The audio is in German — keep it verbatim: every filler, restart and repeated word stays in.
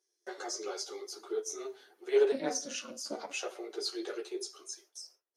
Kassenleistungen zu kürzen, wäre der erste Schritt zur Abschaffung des Solidaritätsprinzips.